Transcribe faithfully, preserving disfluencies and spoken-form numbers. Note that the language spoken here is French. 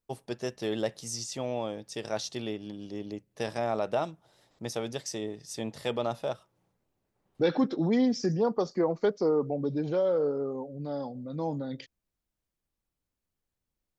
sauf peut-être euh, l'acquisition, euh, tu sais, racheter les, les, les terrains à la dame, mais ça veut dire que c'est, c'est une très bonne affaire. Ben écoute, oui, c'est bien parce que en fait, euh, bon, ben déjà, euh, on a, on- maintenant, on a un